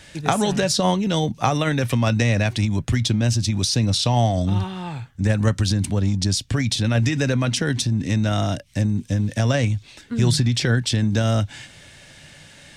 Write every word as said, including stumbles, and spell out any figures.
I wrote that song, you know, I learned that from my dad. After he would preach a message, he would sing a song ah. that represents what he just preached. And I did that at my church in in uh, in, in L A, mm-hmm. Hill City Church. And uh,